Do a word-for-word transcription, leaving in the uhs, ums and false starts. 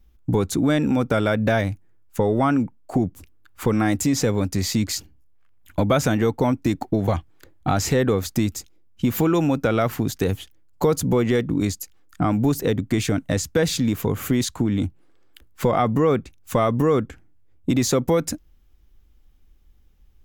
But when Murtala died for one coup for nineteen seventy-six, Obasanjo come take over as head of state. He followed Murtala footsteps, cut budget waste, and boost education, especially for free schooling. For abroad, for abroad, it is support